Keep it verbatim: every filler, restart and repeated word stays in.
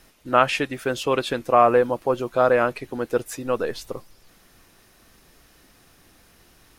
Nasce difensore centrale ma può giocare anche come terzino destro.